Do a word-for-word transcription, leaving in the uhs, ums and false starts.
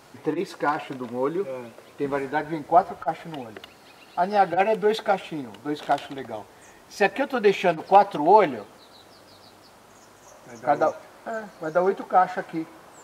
Três caixas do molho. É. Tem variedade que vem quatro caixas no olho. A Niagara é dois caixinhos, dois cachos legal. Se aqui eu tô deixando quatro olhos, vai dar, cada, é, vai dar oito caixas aqui.